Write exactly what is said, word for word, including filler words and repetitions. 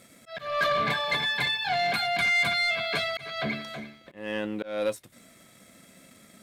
And uh, that's the